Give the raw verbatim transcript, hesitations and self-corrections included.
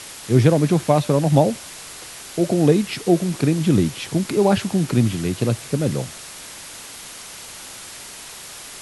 Eu geralmente eu faço ela normal, ou com leite, ou com creme de leite. Com, eu acho que com creme de leite ela fica melhor.